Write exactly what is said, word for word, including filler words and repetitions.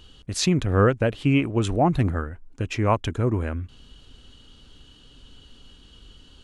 It seemed to her that he was wanting her, that she ought to go to him.